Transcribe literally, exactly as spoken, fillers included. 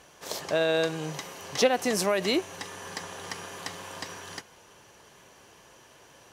Um, gelatine's ready.